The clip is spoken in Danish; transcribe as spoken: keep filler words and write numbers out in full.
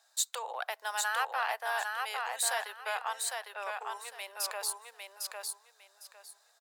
stå, at når man stå, arbejder, man arbejder med udsatte børn, udsatte børn og unge mennesker, unge mennesker,